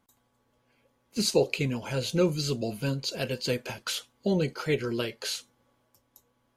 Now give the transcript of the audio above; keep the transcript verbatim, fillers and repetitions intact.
This volcano has no visible vents at its apex, only crater lakes.